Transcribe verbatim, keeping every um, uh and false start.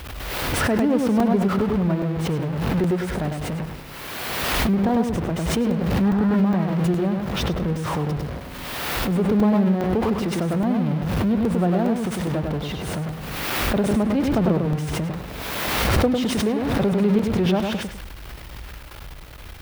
Сходила с ума без их рук на моем теле, без их страсти. Металась по постели, не понимая, где я, что происходит. Затуманенное похотью сознание не позволяло сосредоточиться, рассмотреть подробности, в том числе разглядеть прижавшихся